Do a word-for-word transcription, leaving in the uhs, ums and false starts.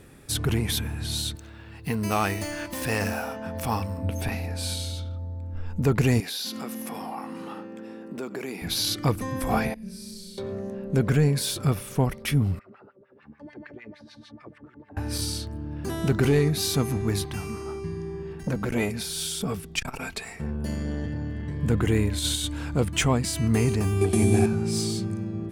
graces in thy fair, fond face, the grace of form, the grace of voice, the grace of fortune, the grace of goodness, the grace of wisdom, the grace of charity, the grace of choice maidenliness,